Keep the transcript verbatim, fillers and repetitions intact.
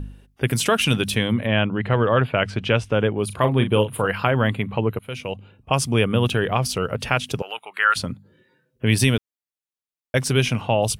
The construction of the tomb and recovered artifacts suggest that it was probably built for a high-ranking public official, possibly a military officer attached to the local garrison. The museum exhibition hall